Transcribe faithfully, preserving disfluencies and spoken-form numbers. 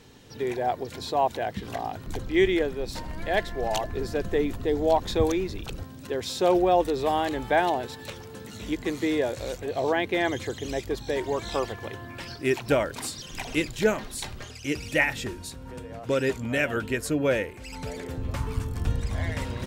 Do that with the soft action rod. The beauty of this X-Walk is that they, they walk so easy. They're so well designed and balanced. You can be a, a, a rank amateur can make this bait work perfectly. It darts, it jumps, it dashes, but it never gets away.